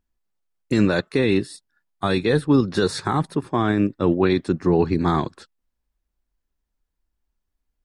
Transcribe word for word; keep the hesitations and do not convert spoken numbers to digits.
In that case, I guess we'll just have to find a way to draw him out.